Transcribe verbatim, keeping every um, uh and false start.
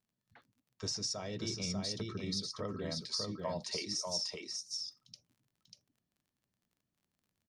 The society, the society aims to produce aims a program to, produce a program to suit all tastes. All tastes.